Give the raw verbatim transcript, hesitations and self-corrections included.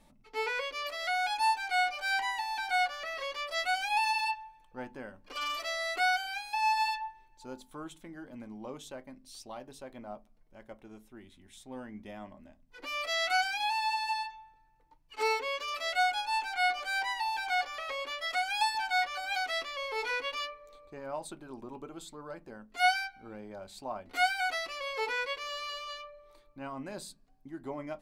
Right there. So that's first finger and then low second, slide the second up, back up to the three. So you're slurring down on that. Okay, I also did a little bit of a slur right there, or a uh, slide. Now on this, you're going up